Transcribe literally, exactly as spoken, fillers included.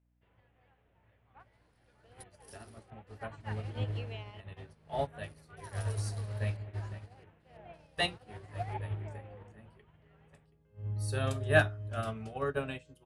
Just that much more professionalism. Thank you, man. And it is all thanks to you guys. Thank you, thank you. Thank you, thank you, thank you, thank you, thank you. Thank you. So, yeah, um, more donations will